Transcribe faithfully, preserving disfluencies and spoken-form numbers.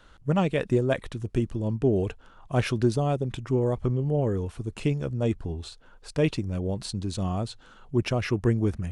When I get the elect of the people on board, I shall desire them to draw up a memorial for the King of Naples, stating their wants and desires, which I shall bring with me.